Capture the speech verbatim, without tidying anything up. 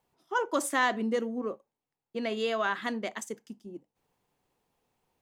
holko saabi nder wuro ina yeewa hande aset kikiiɗe?